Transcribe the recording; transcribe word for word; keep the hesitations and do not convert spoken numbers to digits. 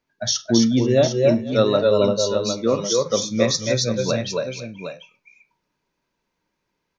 escollida entre la de les millors dels mestres anglesos.